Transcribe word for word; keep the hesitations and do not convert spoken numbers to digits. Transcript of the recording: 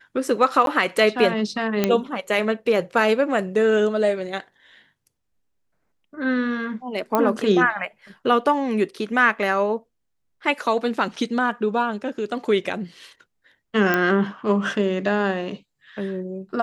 รู้สึกว่าเขาหายใจเปใช่ลี่ยนใช่ลมหายใจมันเปลี่ยนไปไม่เหมือนเดิมอะไรแบบเนี้ยอืมนั่นแหละเพราะเราคินั่นสิดมากเลยเราต้องหยุดคิดมากแล้วให้เขาเป็นฝั่งคิดมากดูบ้างก็คือต้องคุยกันอ่าโอเคได้เออ